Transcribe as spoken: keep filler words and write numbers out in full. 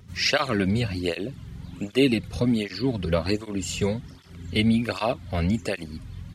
Charles Myriel, dès les premiers jours de la Révolution, émigra en Italie.